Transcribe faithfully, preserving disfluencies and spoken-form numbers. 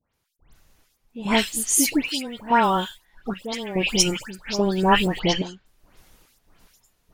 He has the superhuman power of generating and controlling magnetism.